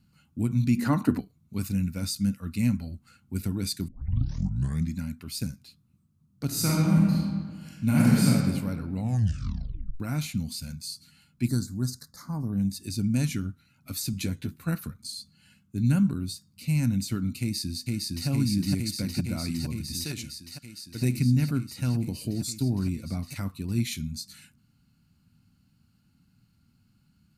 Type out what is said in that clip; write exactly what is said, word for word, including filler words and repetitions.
wouldn't be comfortable with an investment or gamble with a risk of ninety-nine percent. But some might. Neither side is right or wrong in a rational sense, because risk tolerance is a measure of subjective preference. The numbers can, in certain cases, cases tell cases, you the cases, expected cases, value cases, of a decision, cases, cases, but they can never cases, tell cases, the whole story cases, about calculations